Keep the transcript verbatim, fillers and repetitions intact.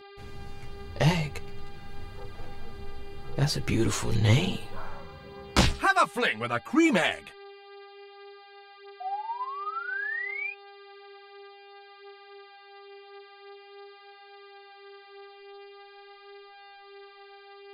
Egg? That's a beautiful name. Have a fling with a cream egg.